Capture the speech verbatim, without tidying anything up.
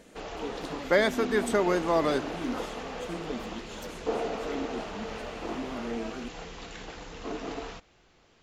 Beth ydy'r tywydd fory?